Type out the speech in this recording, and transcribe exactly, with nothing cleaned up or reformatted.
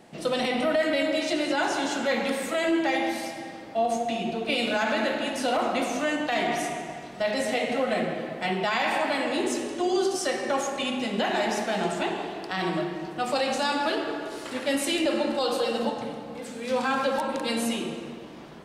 So when heterodont dentition is asked, you should write different types of teeth. Okay, in rabbit the teeth are of different types. That is heterodont. And diphodont means two set of teeth in the lifespan of an animal. Now for example, you can see in the book also, in the book, if you have the book you can see.